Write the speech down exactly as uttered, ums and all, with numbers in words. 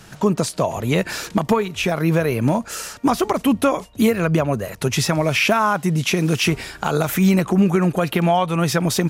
racconta storie, ma poi ci arriveremo. Ma soprattutto ieri l'abbiamo detto, ci siamo lasciati dicendoci alla fine comunque in un qualche modo noi siamo sempre